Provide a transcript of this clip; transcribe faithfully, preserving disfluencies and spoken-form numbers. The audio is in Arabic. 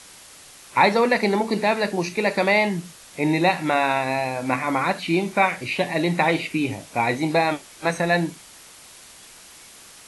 عايز اقول لك ان ممكن تقابلك مشكله كمان، ان لا ما ما ما عادش ينفع الشقه اللي انت عايش فيها، فعايزين بقى مثلا